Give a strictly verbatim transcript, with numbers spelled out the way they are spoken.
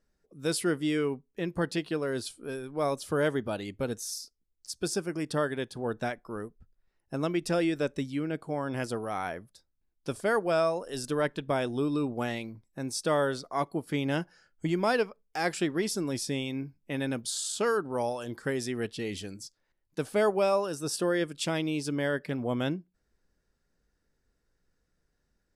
This review in particular is, uh, well, it's for everybody, but it's specifically targeted toward that group. And let me tell you that the unicorn has arrived. The Farewell is directed by Lulu Wang and stars Awkwafina, who you might have actually recently seen in an absurd role in Crazy Rich Asians. The Farewell is the story of a Chinese-American woman